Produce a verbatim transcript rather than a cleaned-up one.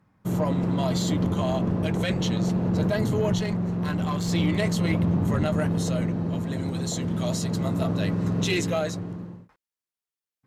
from my supercar adventures. So thanks for watching, and I'll see you next week for another episode of Living with a Supercar six month update. Cheers guys.